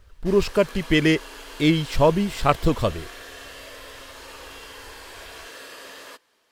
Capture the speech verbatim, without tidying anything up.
পুরস্কারটি পেলে এই সবই সার্থক হবে।